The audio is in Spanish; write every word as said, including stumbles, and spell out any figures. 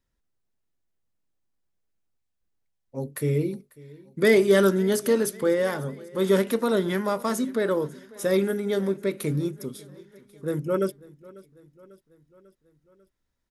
Ok. Ve, ¿y a los niños qué les puede dar? Pues yo sé que para los niños es más fácil, pero o sea, hay unos niños muy pequeñitos. Por ejemplo, los...